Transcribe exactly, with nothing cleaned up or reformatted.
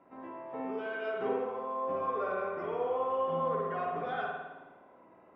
Let her go, let her go, God bless.